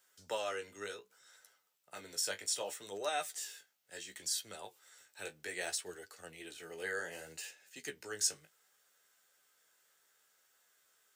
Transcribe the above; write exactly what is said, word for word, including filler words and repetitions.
bar and grill. I'm in the second stall from the left, as you can smell. Had a big-ass order of carnitas earlier, and if you could bring some